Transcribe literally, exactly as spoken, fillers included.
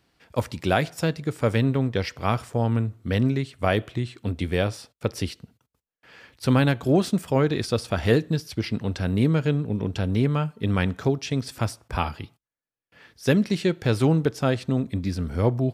auf die gleichzeitige Verwendung der Sprachformen männlich, weiblich und divers verzichten. Zu meiner großen Freude ist das Verhältnis zwischen Unternehmerinnen und Unternehmer in meinen Coachings fast pari. Sämtliche Personenbezeichnungen in diesem Hörbuch